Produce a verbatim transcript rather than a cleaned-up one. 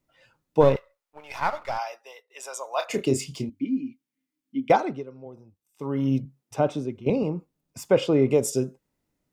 But when you have a guy that is as electric as he can be, you got to get him more than three touches a game, especially against a